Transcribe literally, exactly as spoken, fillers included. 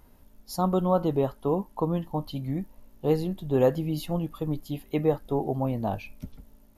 Saint-Benoît-d'Hébertot, commune contiguë, résulte de la division du primitif Hébertot au Moyen Âge.